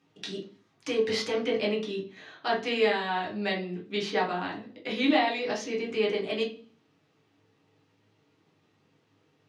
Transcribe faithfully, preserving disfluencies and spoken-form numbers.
Gi det er bestemt en energi, og det er men hvis jeg var helt ærlig og sige det, det er den ener